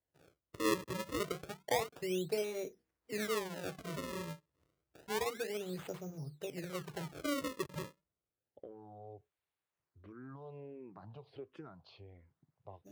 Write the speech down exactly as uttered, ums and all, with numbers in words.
그 법과 근대 운동 같은 경우는 그런 부분에 있어서는 어떤 이런 것보다 어 물론 만족스럽진 않지. 막